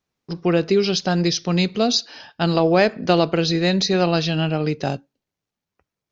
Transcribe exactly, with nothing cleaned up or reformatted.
corporatius estan disponibles en la web de la Presidència de la Generalitat.